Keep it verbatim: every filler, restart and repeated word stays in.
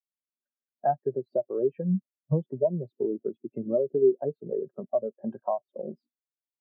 After this separation, most oneness believers became relatively isolated from other Pentecostals.